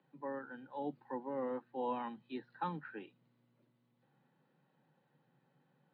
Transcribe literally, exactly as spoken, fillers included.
an old proverb for his country.